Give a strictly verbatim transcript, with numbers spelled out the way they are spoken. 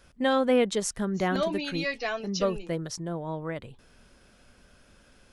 No, they had just come down Snow to the creek, down the and chimney. Both they must know already.